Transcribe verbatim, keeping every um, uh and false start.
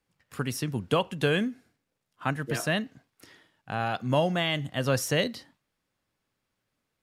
Pretty simple. Doctor Doom, one hundred percent. Yep. Uh, Mole Man, as I said,